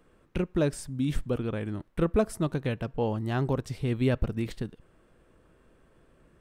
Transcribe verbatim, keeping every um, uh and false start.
Triplex beef burger ആയിരുന്നു. Triplex എന്നൊക്കെ കേട്ടപ്പോൾ ഞാൻ കുറച്ച് ഹെവിയാണ് പ്രതീക്ഷിച്ചത്.